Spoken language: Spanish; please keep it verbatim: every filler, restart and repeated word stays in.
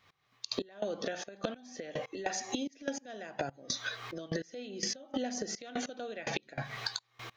La otra fue conocer las Islas Galápagos, donde se hizo la sesión fotográfica.